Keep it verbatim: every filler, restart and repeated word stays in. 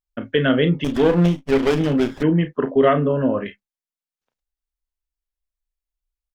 In appena venti giorni il regno dei fiumi procurando onori.